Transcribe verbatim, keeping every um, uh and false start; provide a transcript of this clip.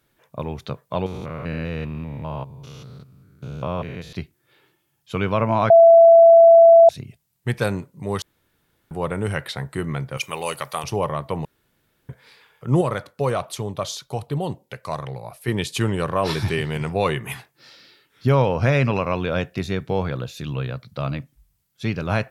alusta alusta. Se oli varmaan aika siitä. Miten muistat vuoden yhdeksänkymmentä, jos me loikataan suoraan tuommoinen? Nuoret pojat suuntas kohti Monte Carloa, Finnish Junior Rally-tiimin voimin. Joo, Heinola-ralli ajettiin siihen pohjalle silloin ja tota, niin siitä lähdettiin